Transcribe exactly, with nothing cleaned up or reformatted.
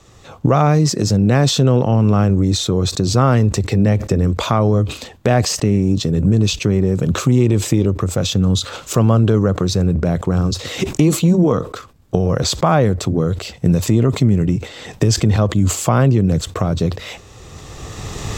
Rise is a national online resource designed to connect and empower backstage and administrative and creative theater professionals from underrepresented backgrounds. If you work or aspire to work in the theater community, this can help you find your next project